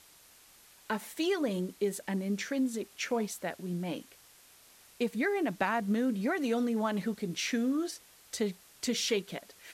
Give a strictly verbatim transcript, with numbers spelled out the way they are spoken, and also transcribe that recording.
A feeling is an intrinsic choice that we make. If you're in a bad mood, you're the only one who can choose to, to shake it.